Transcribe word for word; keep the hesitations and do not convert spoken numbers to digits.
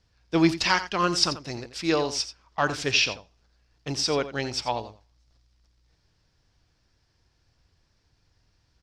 that we've tacked on something that feels artificial, and so it rings hollow.